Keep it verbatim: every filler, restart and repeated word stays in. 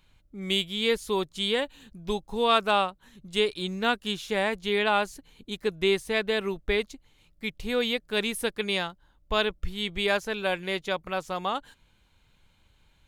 मिगी एह् सोचियै दुख होआ दा जे इन्ना किश ऐ जेह्ड़ा अस इक देसै दे रूपै च कट्ठे होइयै करी सकने आं पर फ्ही बी अस लड़ने च अपना समां